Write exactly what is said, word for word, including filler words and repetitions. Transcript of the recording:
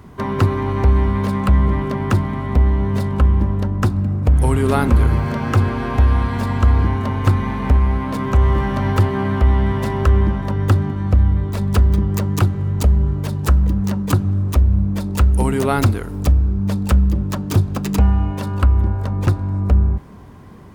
Orlando. Orlando.